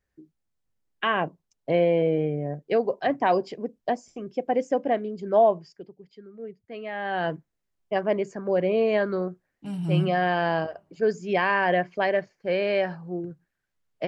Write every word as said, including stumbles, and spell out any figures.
Ah, é, eu, go- ah, tá, eu ti- assim, que apareceu pra mim de novos, que eu tô curtindo muito, tem a, tem a Vanessa Moreno, tem Uhum. a Josiara, Flaira Ferro,